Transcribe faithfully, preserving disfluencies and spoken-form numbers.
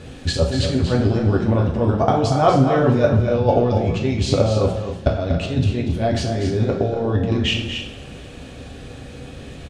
stuff. Thanks again to Brenda Lindbergh coming on the program. I was not aware of that bill or the case of uh, kids being vaccinated or getting